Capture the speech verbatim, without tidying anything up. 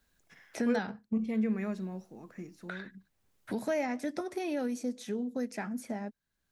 真的冬天就没有什么活可以做了。不会呀，就冬天也有一些植物会长起来，